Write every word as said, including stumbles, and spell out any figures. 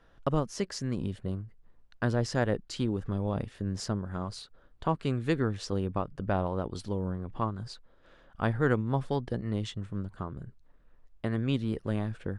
About six in the evening, as I sat at tea with my wife in the summer house, talking vigorously about the battle that was lowering upon us, I heard a muffled detonation from the common, and immediately after,